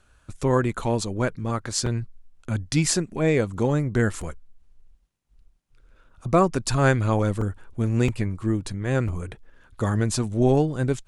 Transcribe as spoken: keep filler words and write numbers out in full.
Authority calls a wet moccasin a decent way of going barefoot. About the time, however, when Lincoln grew to manhood, garments of wool and of